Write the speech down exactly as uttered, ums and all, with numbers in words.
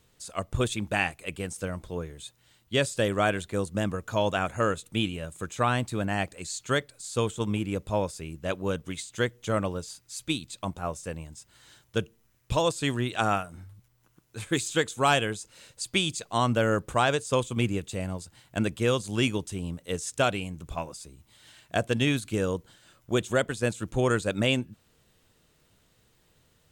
are pushing back against their employers. Yesterday, Writers Guild's member called out Hearst Media for trying to enact a strict social media policy that would restrict journalists' speech on Palestinians. The policy re, uh, restricts writers' speech on their private social media channels, and the Guild's legal team is studying the policy. At the News Guild, which represents reporters at main